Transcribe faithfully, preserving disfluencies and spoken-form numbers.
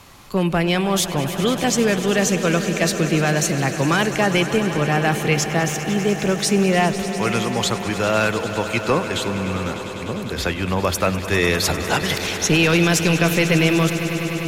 Acompañamos con frutas y verduras ecológicas cultivadas en la comarca, de temporada, frescas y de proximidad. Hoy nos vamos a cuidar un poquito, es un, ¿no?, desayuno bastante saludable. Sí, hoy más que un café tenemos